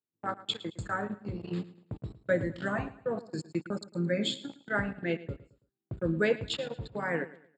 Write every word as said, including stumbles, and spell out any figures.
capture is currently by the drying process because conventional drying methods, from wet gel to iron,